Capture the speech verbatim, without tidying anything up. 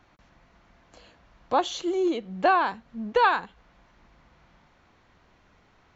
пошли да да